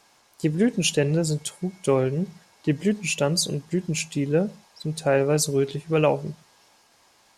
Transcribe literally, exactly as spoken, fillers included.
Die Blütenstände sind Trugdolden, die Blütenstands- und Blütenstiele sind teilweise rötlich überlaufen.